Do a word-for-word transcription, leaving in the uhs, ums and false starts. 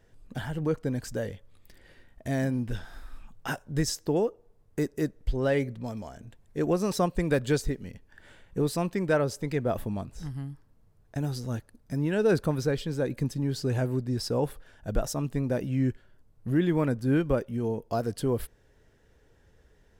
I had to work the next day. And I, this thought, it, it plagued my mind. It wasn't something that just hit me. It was something that I was thinking about for months. Mm-hmm. And I was like, and you know those conversations that you continuously have with yourself about something that you really want to do, but you're either too af-